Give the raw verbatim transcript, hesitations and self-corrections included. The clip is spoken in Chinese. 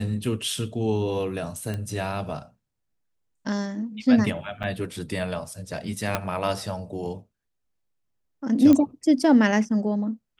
嗯，就吃过两三家吧，嗯，一般是哪？点外卖就只点两三家，一家麻辣香锅，嗯，那家叫就叫麻辣香锅吗？